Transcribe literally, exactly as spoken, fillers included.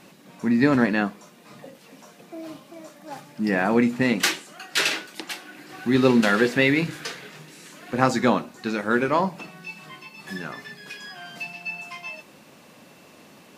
What are you doing right now? Yeah, what do you think? Were you a little nervous maybe? But how's it going? Does it hurt at all? No.